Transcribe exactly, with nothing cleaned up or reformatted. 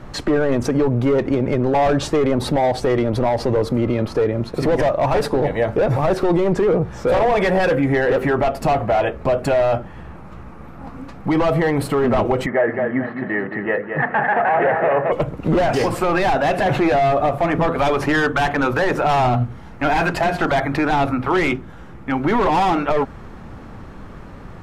experience that you'll get in, in large stadiums, small stadiums, and also those medium stadiums, as well as a, a high school game, yeah. yeah, a high school game too. So, so I don't want to get ahead of you here if you're about to talk about it, but uh, we love hearing the story about what you guys got used to do to get. Yes. Well, so yeah, that's actually a, a funny part because I was here back in those days. Uh, you know, as a tester back in two thousand three, you know, we were on a